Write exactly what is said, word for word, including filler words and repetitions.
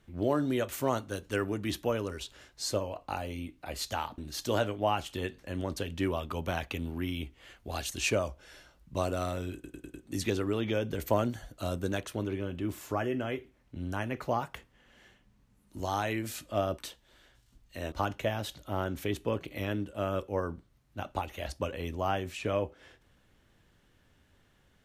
warned me up front that there would be spoilers, so I I stopped. Still haven't watched it, and once I do, I'll go back and re-watch the show. But uh, these guys are really good. They're fun. Uh, the next one they're going to do Friday night, nine o'clock, live uh, and podcast on Facebook and uh, or not podcast, but a live show.